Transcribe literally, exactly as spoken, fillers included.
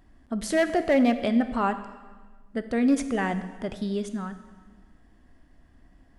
Observe the turnip in the pot. The tern is glad that he is not.